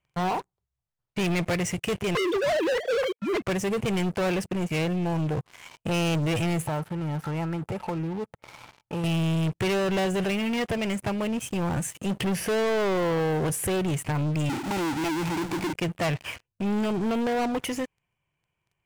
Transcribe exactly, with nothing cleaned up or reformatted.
¿No? Sí, me parece que tienen, me parece que tienen toda la experiencia del mundo eh, de, en Estados Unidos, obviamente Hollywood, eh, pero las del Reino Unido también están buenísimas, incluso series también. ¿Qué tal? No, no me va mucho ese